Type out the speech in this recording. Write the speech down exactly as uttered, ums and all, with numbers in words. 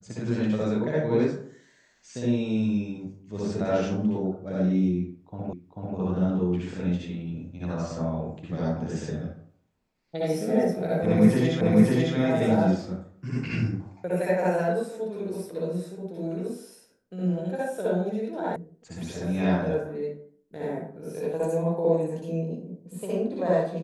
simplesmente fazer qualquer coisa, sem você estar junto ali, concordando ou diferente em, em relação ao que vai acontecer, né? É isso mesmo. É tem muita gente, tem muita gente que não entende isso. Para ser casado, os futuros, os planos futuros nunca são individuais. Sempre ser alinhado. É, você fazer uma coisa que sempre vai atingir